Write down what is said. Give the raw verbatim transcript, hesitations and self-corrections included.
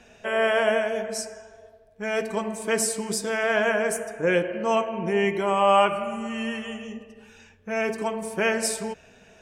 et confessus est, et non negavit, et confessus